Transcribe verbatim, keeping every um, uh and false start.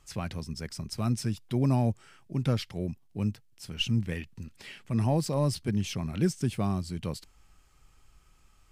zweitausendsechsundzwanzig, Donau, unter Strom und zwischen Welten. Von Haus aus bin ich Journalist, ich war Südost